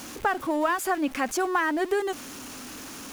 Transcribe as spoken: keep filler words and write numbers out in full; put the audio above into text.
बारखौ आसारनि खाथियाव मानो दोनो?